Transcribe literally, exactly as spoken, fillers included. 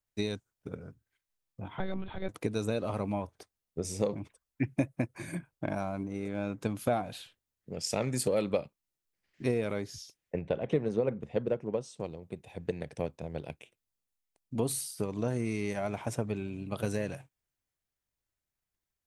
ديت حاجة من الحاجات كده زي الأهرامات. بالظبط. يعني ما تنفعش. بس عندي سؤال بقى. ايه يا ريس؟ انت الاكل بالنسبه لك بتحب تاكله بس، ولا ممكن تحب انك تقعد تعمل اكل؟ بص والله، على حسب الغزالة.